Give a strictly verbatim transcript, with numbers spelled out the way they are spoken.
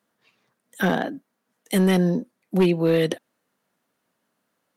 Uh, and then we would